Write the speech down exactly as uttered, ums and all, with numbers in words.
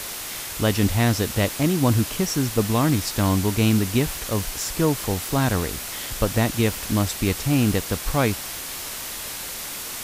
Legend has it that anyone who kisses the Blarney Stone will gain the gift of skillful flattery, but that gift must be attained at the price